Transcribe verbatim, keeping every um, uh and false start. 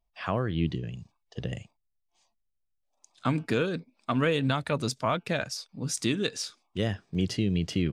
how are you doing today? I'm good. I'm ready to knock out this podcast. Let's do this. Yeah, me too. Me too.